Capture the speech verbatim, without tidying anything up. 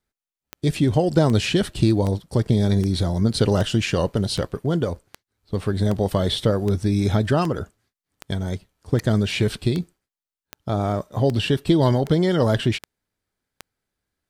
If you hold down the Shift key while clicking on any of these elements, it'll actually show up in a separate window. So for example, if I start with the hydrometer and I click on the Shift key, uh, hold the Shift key while I'm opening it, it'll actually